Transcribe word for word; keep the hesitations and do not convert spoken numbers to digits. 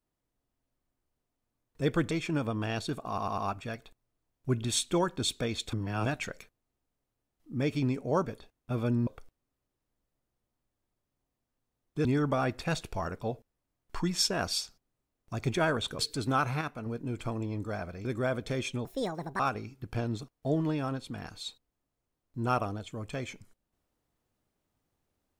The predation of a massive object would distort the space-time metric, making the orbit of a the nearby test particle precess like a gyroscope. This does not happen with Newtonian gravity. The gravitational field of a body depends only on its mass, not on its rotation.